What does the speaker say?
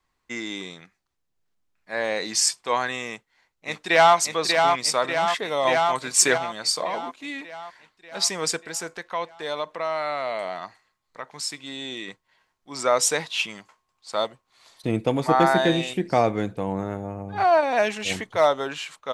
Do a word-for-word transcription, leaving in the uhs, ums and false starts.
e, é, e se torne, entre aspas, entre ruim, sabe? Não chega ao ponto de ser ruim, é só algo que, assim, você precisa ter cautela pra, pra conseguir usar certinho, sabe? Sim, então você pensa que é Mas justificável, então, né? a- é, é justificável, é justificável.